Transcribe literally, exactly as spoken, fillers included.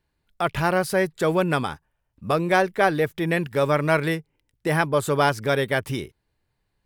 अठार सय चौवन्नमा बङ्गालका लेफ्टिनेन्ट गभर्नरले त्यहाँ बसोबास गरेका थिए।